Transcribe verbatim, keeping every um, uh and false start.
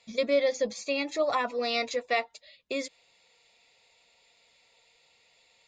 exhibit a substantial avalanche effect is